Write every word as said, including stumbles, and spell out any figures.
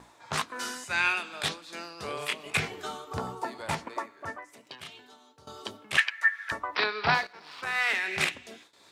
Sound of the ocean roll. You better believe it. Just like the sand